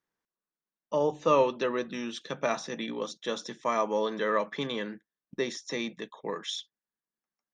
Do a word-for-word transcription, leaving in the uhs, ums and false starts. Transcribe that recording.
Although the reduced capacity was justifiable in their opinion, they stayed the course.